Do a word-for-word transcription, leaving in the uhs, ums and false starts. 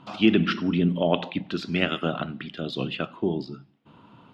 Auf jedem Studienort gibt es mehrere Anbieter solcher Kurse.